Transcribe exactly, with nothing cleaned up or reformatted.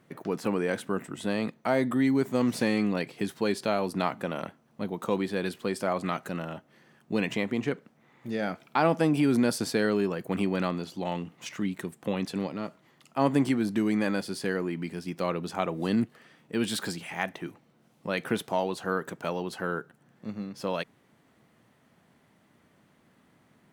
like what some of the experts were saying. I agree with them saying like his play style is not gonna, like what Kobe said, his play style is not gonna win a championship. Yeah. I don't think he was necessarily like when he went on this long streak of points and whatnot. I don't think he was doing that necessarily because he thought it was how to win. It was just because he had to. Like Chris Paul was hurt, Capella was hurt, mm-hmm. so like.